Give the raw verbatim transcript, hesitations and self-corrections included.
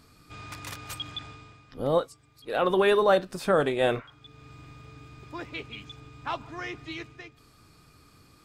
Well, let's get out of the way of the light at the turret again. Please! How great do you think...